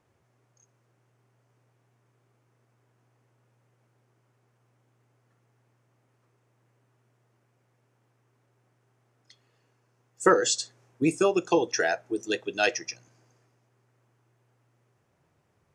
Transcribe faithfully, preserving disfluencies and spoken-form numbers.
First, we fill the cold trap with liquid nitrogen.